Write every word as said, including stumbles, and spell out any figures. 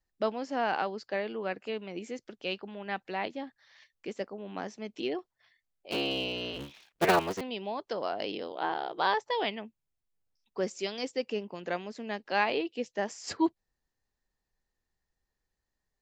Vamos a, a buscar el lugar que me dices porque hay como una playa que está como más metido. Eh, pero vamos en mi moto, ¿va? Y yo, ah, va, está bueno. Cuestión es de que encontramos una calle que está súper